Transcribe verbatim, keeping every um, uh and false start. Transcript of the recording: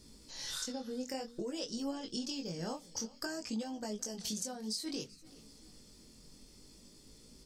제가 보니까 올해 이월 일일에요. 국가균형발전 비전 수립.